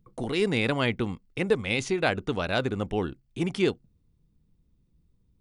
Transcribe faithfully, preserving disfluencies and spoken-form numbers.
കുറേ നേരമായിട്ടും എന്റെ മേശയുടെ അടുത്ത് വരാതിരുന്നപ്പോൾ എനിക്ക്